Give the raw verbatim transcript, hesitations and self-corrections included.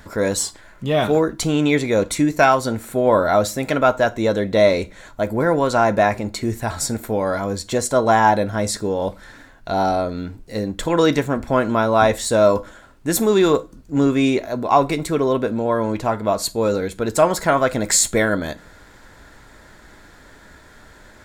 Chris. Yeah. fourteen years ago, two thousand four. I was thinking about that the other day. Like, where was I back in two thousand four? I was just a lad in high school. Um, and totally different point in my life. So this movie, movie, I'll get into it a little bit more when we talk about spoilers, but it's almost kind of like an experiment.